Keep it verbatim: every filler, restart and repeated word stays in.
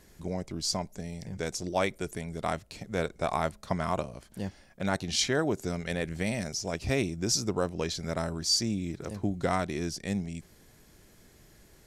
going through something yeah. that's like the thing that I've that, that I've come out of. Yeah. And I can share with them in advance, like, hey, this is the revelation that I received of yeah. who God is in me.